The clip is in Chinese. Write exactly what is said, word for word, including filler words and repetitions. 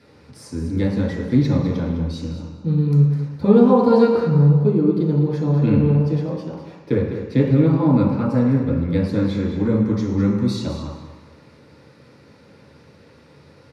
词应该算是非常非常用心了。嗯，藤原浩大家可能会有一点点陌生，要不要介绍一下？对，其实藤原浩呢，他在日本应该算是无人不知、无人不晓啊。